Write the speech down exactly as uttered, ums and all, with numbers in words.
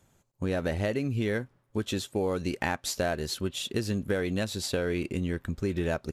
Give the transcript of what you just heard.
We have a heading here, which is for the app status, which isn't very necessary in your completed application.